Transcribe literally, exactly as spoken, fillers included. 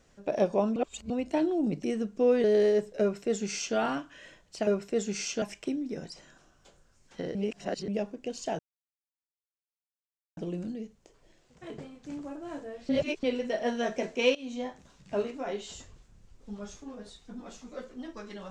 Εγώ μου ήταν úmido e depois eu fiz o chá, eu fiz o chá, fiquei melhor. Me faz melhor com aquele chá de limonete. Ah, tem, tem guardadas. Aquele da, da carqueja, ali baixo, umas flores, umas flores, não pode vir